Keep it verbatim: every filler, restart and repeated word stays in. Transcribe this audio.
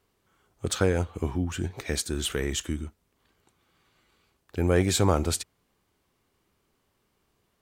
og træer og huse kastede svage skygge. Den var ikke som andre steder.